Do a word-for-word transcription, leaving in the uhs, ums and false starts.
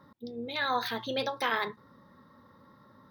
อืม ไม่เอาอะค่ะ พี่ไม่ต้องการ